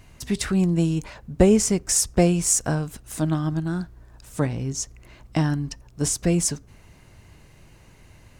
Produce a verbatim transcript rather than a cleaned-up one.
between the basic space of phenomena, phrase, and the space of